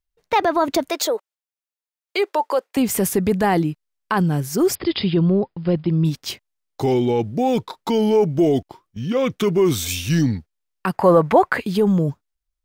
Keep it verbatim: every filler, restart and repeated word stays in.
Тебе вовче втечу. І покотився собі далі, а назустріч йому ведмідь. Колобок, колобок, я тебе з'їм. А колобок йому.